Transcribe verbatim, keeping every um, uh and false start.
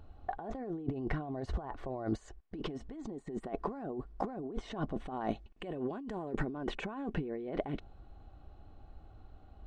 other leading commerce platforms, because businesses that grow, grow with Shopify. Get a one dollar per month trial period at